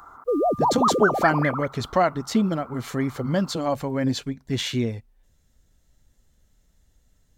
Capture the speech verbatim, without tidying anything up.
The TalkSport Fan Network is proudly teaming up with Free for Mental Health Awareness Week this year.